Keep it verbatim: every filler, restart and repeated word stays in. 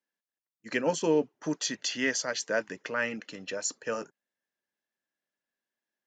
You can also put it here such that the client can just pair